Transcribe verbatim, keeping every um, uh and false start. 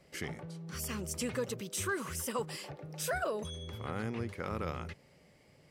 Sounds too good to be true, so true. Finally caught on.